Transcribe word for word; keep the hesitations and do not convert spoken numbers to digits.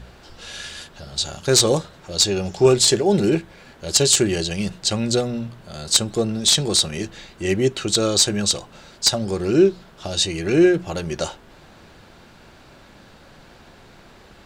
자, 그래서 지금 구월 칠일 오늘 제출 예정인 정정 증권 신고서 및 예비 투자 설명서 참고를 하시기를 바랍니다.